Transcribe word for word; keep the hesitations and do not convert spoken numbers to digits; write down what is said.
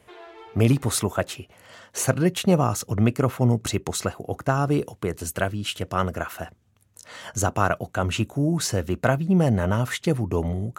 Milí posluchači, srdečně vás od mikrofonu při poslechu Oktávy opět zdraví Štěpán Grafe. Za pár okamžiků se vypravíme na návštěvu domů,